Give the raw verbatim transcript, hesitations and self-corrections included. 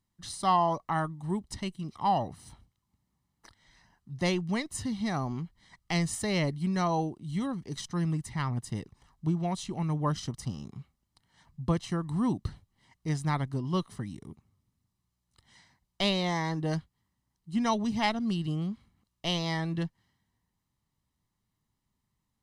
saw our group taking off, they went to him and said, you know, you're extremely talented. We want you on the worship team, but your group is not a good look for you. And, you know, we had a meeting, and